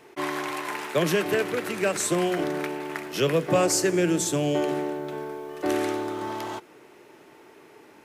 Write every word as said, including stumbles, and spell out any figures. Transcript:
Quand j'étais petit garçon, je repassais mes leçons